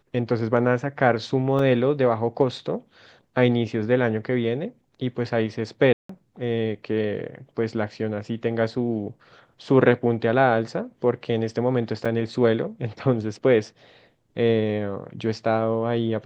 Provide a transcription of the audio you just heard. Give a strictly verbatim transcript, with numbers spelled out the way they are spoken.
Entonces van a sacar su modelo de bajo costo a inicios del año que viene y pues ahí se espera eh, que pues la acción así tenga su, su repunte a la alza porque en este momento está en el suelo. Entonces pues eh, yo he estado ahí